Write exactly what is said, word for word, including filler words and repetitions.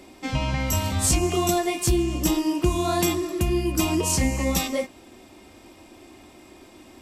心肝咧真不愿，阮心肝咧。